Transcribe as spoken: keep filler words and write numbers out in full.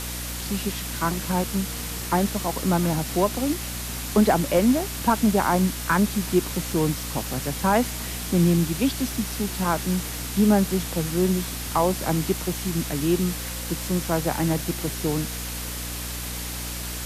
psychische Krankheiten einfach auch immer mehr hervorbringt. Und am Ende packen wir einen Antidepressionskoffer. Das heißt, wir nehmen die wichtigsten Zutaten, die man sich persönlich aus einem depressiven Erleben bzw. einer Depression